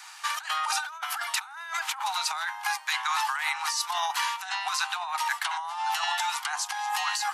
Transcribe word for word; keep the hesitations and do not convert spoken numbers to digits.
Was it over time a trouble his heart was big though his brain was small? That was a dog to come on the double to his master's voice.